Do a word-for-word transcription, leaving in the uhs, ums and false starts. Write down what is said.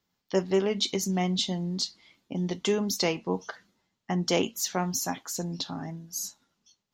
The village is mentioned in the Domesday Book and dates from Saxon times.